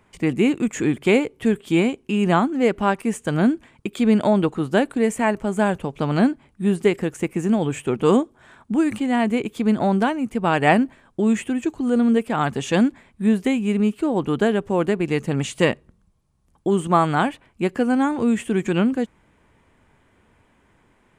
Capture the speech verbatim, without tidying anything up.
Üç ülke, Türkiye, İran ve Pakistan'ın iki bin on dokuzda küresel pazar toplamının yüzde kırk sekizini oluşturduğu, bu ülkelerde iki bin ondan itibaren uyuşturucu kullanımındaki artışın yüzde yirmi iki olduğu da raporda belirtilmişti. Uzmanlar, yakalanan uyuşturucunun